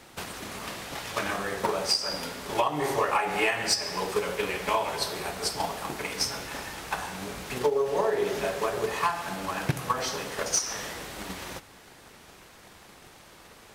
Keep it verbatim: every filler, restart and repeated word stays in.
whenever it was, and long before I B M said we'll put a billion dollars, we had the small companies, and, and people were worried that what would happen when commercial interests